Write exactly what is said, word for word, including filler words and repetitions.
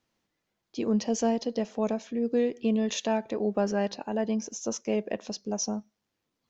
Die Unterseite der Vorderflügel ähnelt stark der Oberseite, allerdings ist das Gelb etwas blasser.